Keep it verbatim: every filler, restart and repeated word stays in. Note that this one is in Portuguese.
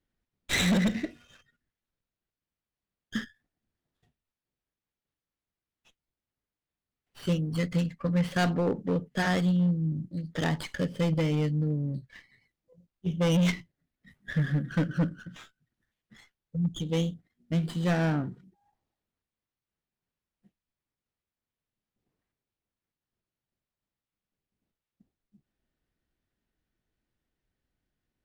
Sim, já tem que começar a bo- botar em, em prática essa ideia no que vem. Ano que vem a gente já.